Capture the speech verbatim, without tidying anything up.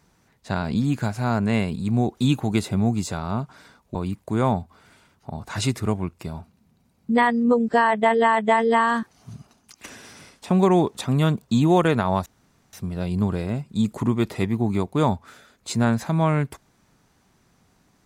자, 이 가사 안에 이, 모, 이 곡의 제목이자 어, 있고요. 어, 다시 들어볼게요. 난 뭔가 달라달라. 참고로 작년 이월에 나왔습니다. 이 노래. 이 그룹의 데뷔곡이었고요. 지난 삼월